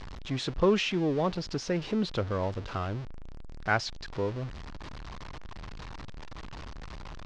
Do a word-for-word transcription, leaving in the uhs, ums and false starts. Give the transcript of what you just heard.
"Do you suppose she will want us to say hymns to her all the time?" asked Clover.